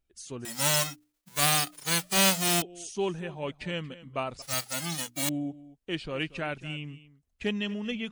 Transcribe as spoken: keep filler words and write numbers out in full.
سلیمان و رفاه و صلح حاکم بر سرزمین او اشاره کردیم که نمونه